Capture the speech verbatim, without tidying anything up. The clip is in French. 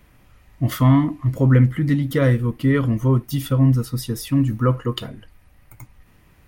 Enfin, un problème plus délicat à évoquer renvoie aux différentes associations du bloc local.